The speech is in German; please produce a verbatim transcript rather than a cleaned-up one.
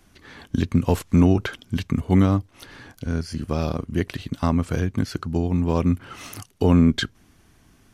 litten oft Not, litten Hunger. Sie war wirklich in arme Verhältnisse geboren worden und